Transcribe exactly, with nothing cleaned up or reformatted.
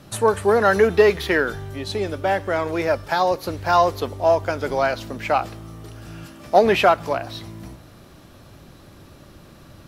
Glassworks, we're in our new digs here. You see in the background we have pallets and pallets of all kinds of glass from Schott. Only Schott glass.